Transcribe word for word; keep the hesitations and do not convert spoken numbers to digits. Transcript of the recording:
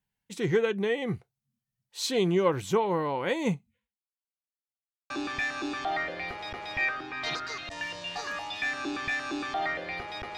Used to hear that name. Senor Zorro, eh?